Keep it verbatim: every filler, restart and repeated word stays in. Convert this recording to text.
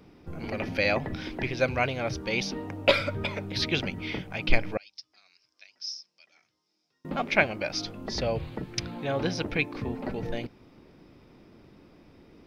I'm gonna fail because I'm running out of space. Excuse me, I can't write um, thanks, but uh, I'm trying my best. So, you know, this is a pretty cool, cool thing.